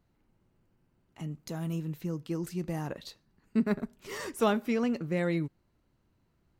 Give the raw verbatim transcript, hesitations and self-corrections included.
and don't even feel guilty about it. So I'm feeling very